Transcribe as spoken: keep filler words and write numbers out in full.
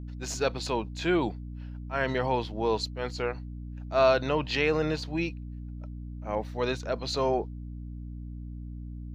This is episode two. I am your host, Will Spencer. Uh, no Jalen this week uh, for this episode.